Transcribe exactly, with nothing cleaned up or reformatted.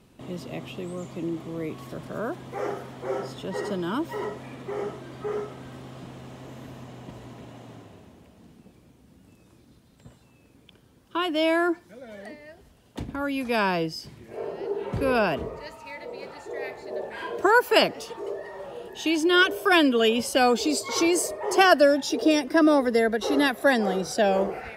is actually working great for her. It's just enough. Hi there. Hello. How are you guys? Good. Good. Just here to be a distraction. Perfect. She's not friendly, so she's she's tethered. She can't come over there, but she's not friendly, so